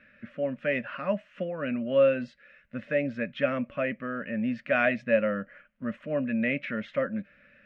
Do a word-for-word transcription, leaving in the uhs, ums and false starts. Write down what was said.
Reformed faith, how foreign was the things that John Piper and these guys that are Reformed in nature are starting to